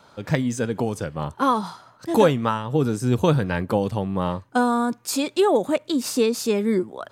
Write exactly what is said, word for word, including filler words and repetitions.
看医生的过程吗？哦，贵吗？或者是会很难沟通吗？呃，其实因为我会一些些日文，